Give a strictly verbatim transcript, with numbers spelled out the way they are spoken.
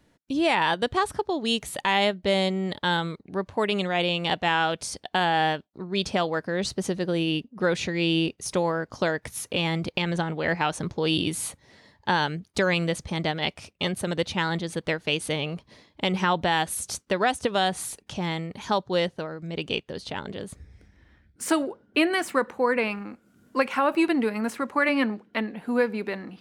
Yeah, the past couple of weeks, I have been um, reporting and writing about uh, retail workers, specifically grocery store clerks and Amazon warehouse employees um, during this pandemic and some of the challenges that they're facing and how best the rest of us can help with or mitigate those challenges. So in this reporting, like, how have you been doing this reporting and, and who have you been